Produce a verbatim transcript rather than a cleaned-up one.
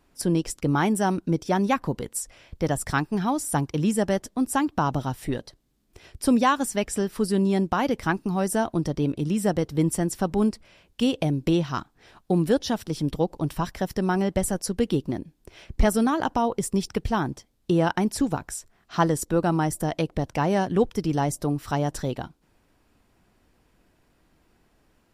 Zunächst gemeinsam mit Jan Jakobitz, der das Krankenhaus Sankt Elisabeth und Sankt Barbara führt. Zum Jahreswechsel fusionieren beide Krankenhäuser unter dem Elisabeth-Vinzenz-Verbund GmbH, um wirtschaftlichem Druck und Fachkräftemangel besser zu begegnen. Personalabbau ist nicht geplant, eher ein Zuwachs. Halles Bürgermeister Egbert Geier lobte die Leistung freier Träger.